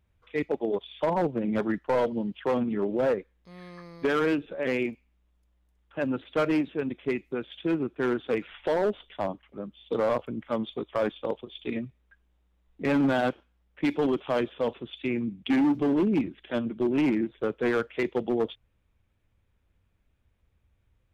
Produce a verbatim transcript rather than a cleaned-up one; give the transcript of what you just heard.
capable of solving every problem thrown your way. Mm. There is a, and the studies indicate this too, that there is a false confidence that often comes with high self-esteem, in that people with high self-esteem do believe, tend to believe, that they are capable of